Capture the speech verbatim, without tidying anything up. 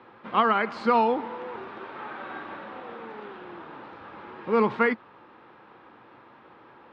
All right, so a little faith.